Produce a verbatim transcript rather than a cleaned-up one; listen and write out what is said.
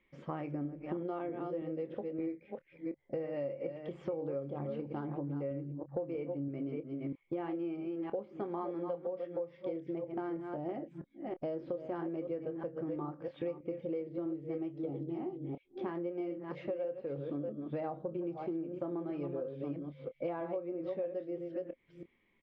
saygın. Bunlar üzerinde çok büyük e, etkisi oluyor gerçekten hobilerin, hobi edinmenin. Yani boş zamanında boş boş gezmektense e, sosyal medyada takılmak, sürekli televizyon izlemek yerine kendini dışarı atıyorsun veya hobin için zaman ayırıyorsun. Eğer hobin dışarıda bir